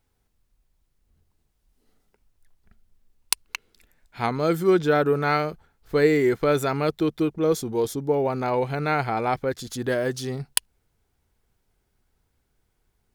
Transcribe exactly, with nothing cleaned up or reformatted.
Hameviwo dzra ɖo na ƒe yeye ƒe zãmetoto kple subɔsubɔ wɔnawo hena ha la ƒe tsitsi ɖe edzi.